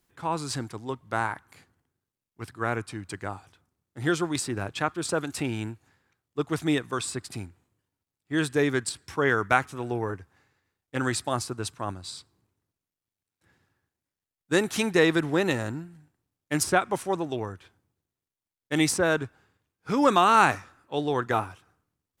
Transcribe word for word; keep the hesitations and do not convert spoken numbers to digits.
causes him to look back with gratitude to God. And here's where we see that. Chapter seventeen, look with me at verse sixteen. Here's David's prayer back to the Lord in response to this promise. Then King David went in and sat before the Lord, and he said, "Who am I, O Lord God,